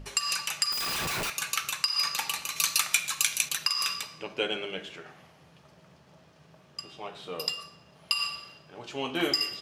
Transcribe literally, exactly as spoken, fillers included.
Dump that in the mixture, just like so. And what you want to do is